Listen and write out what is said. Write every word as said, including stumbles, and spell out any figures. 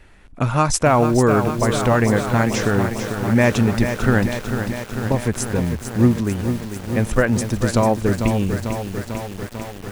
A hostile word, by starting a contrary, imaginative current, buffets them rudely and threatens to dissolve their being.